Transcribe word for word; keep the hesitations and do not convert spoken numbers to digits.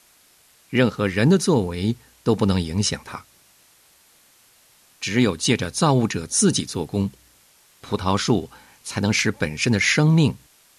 任何人的作为都不能影响它。只有借着造物者自己做工，葡萄树才能使本身的生命